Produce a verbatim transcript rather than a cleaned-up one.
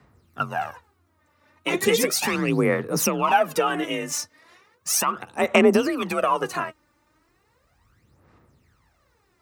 It, it's extremely weird. So what I've done is, some, and it doesn't even do it all the time.